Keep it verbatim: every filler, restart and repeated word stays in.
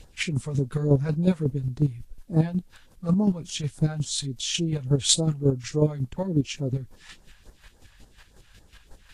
affection for the girl had never been deep, and the moment she fancied she and her son were drawing toward each other,